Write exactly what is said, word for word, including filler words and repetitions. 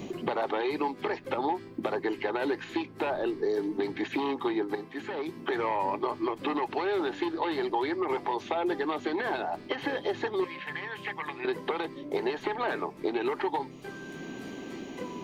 para pedir un préstamo para que el canal exista el, el veinticinco y el veintiséis, pero no, no, tú no puedes decir, oye, el gobierno es responsable que no hace nada. Ese, esa es mi diferencia con los directores en ese plano. En el otro